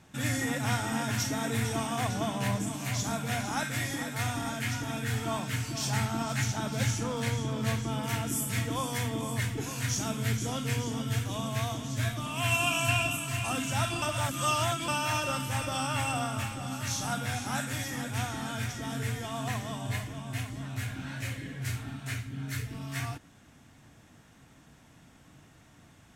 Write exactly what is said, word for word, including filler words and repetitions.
علی اکبریاست شب علی اکبریا شب شب شور و مستی و شب جنون عاشقاست عجب مقام مرتبه شب علی اکبریا